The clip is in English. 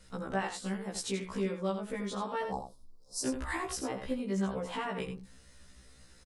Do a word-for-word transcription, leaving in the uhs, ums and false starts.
I'm a bachelor and have steered clear of love affairs all my life, so perhaps my opinion is not worth having.